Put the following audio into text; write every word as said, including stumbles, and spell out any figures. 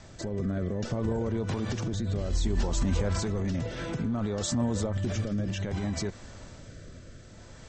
Slobodna Evropa govori o političkoj situaciji u Bosni i Hercegovini. Ima li osnovu zaključka američke agencije?